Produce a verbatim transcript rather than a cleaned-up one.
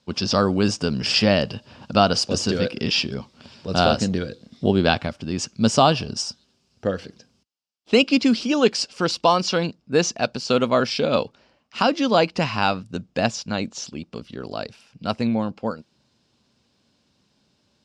which is our wisdom shed about a specific Let's issue. Let's uh, fucking do it. We'll be back after these massages. Perfect. Thank you to Helix for sponsoring this episode of our show. How'd you like to have the best night's sleep of your life? Nothing more important.